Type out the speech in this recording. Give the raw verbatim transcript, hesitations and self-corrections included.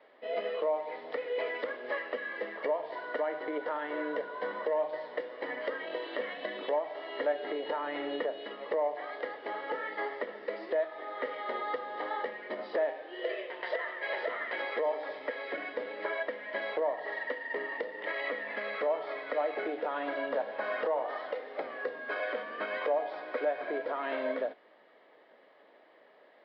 Cross, cross, right behind, cross, cross, left behind, cross, step, step, cross, cross, cross, right behind, cross, cross, left behind.